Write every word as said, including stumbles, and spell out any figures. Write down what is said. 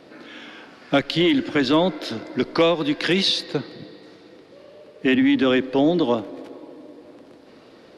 à qui il présente le corps du Christ et lui de répondre